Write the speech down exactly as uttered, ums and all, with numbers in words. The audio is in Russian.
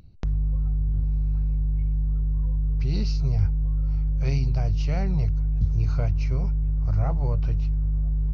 песня эй начальник не хочу работать.